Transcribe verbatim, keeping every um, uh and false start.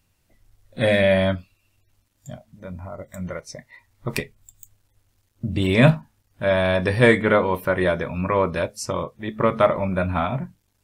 Eh, ja, den har ändrat sig. Okej. Okay. B. Eh, det högre och färgade området. Så vi pratar om den här.